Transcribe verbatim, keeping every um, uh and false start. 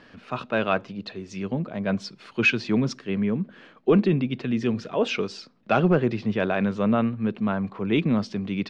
Fachbeirat Digitalisierung, ein ganz frisches, junges Gremium, und den Digitalisierungsausschuss. Darüber rede ich nicht alleine, sondern mit meinem Kollegen aus dem Digitalisierungsausschuss,